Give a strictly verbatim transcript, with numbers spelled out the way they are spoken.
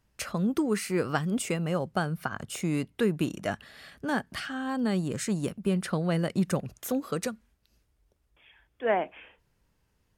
程度是完全没有办法去对比的。那它呢也是演变成为了一种综合症。对，